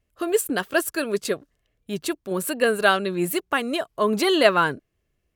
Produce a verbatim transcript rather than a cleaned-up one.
ہُمِس نفرس کُن وٕچھِو۔ یہِ چھُ پونٛسہٕ گنزراونہٕ وِزِ پنٛنہِ اوٚنگجن لٮ۪وان۔